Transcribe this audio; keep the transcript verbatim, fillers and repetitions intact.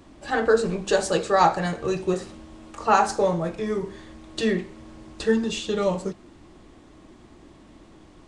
kind of person who just likes rock, and I'm, like with classical I'm like, ew, dude, turn this shit off. Like,